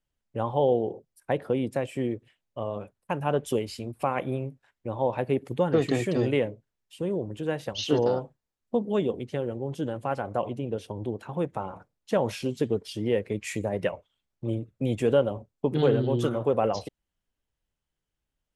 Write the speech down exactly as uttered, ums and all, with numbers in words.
然后还可以再去呃看他的嘴型发音，然后还可以不断的去对对对，训练。所以我们就在想是的，说，会不会有一天人工智能发展到一定的程度，它会把教师这个职业给取代掉？你你觉得呢？会不会人工智能嗯。会把老师？